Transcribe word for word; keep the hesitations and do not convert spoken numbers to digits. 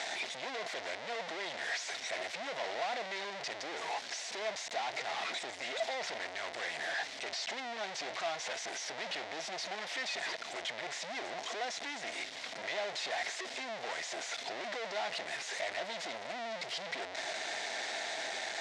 You look for the no-brainers, and if you have a lot of mailing to do, Stamps dot com is the ultimate no-brainer. It streamlines your processes to make your business more efficient, which makes you less busy. Mail checks, invoices, legal documents, and everything you need to keep your